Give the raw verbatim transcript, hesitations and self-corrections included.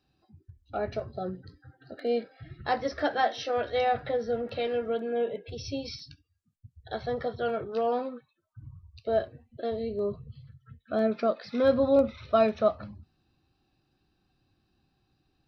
Fire truck done. Okay, I just cut that short there because I'm kind of running out of pieces. I think I've done it wrong, but there we go. Fire truck's movable, fire truck.